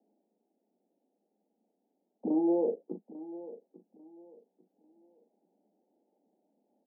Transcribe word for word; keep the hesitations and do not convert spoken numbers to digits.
Şimdi, şimdi, şimdi, şimdi.